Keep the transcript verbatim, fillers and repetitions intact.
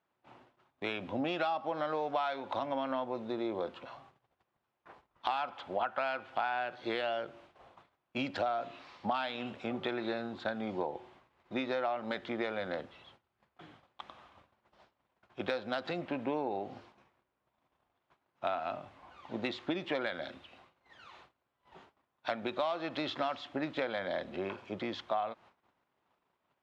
The Bhumirapo Nalo Vayu Khangamano Buddhiri Vacha. Earth, water, fire, air, ether, mind, intelligence and ego. These are all material energies. It has nothing to do uh, with the spiritual energy. And because it is not spiritual energy, it is called